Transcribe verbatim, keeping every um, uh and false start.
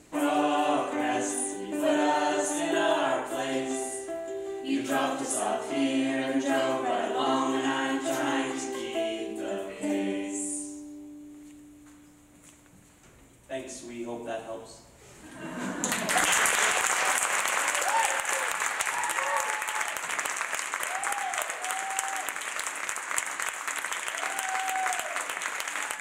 Progress, you put us in our place. You dropped us off here and drove right along, and I'm trying to keep the pace. Thanks, we hope that helps.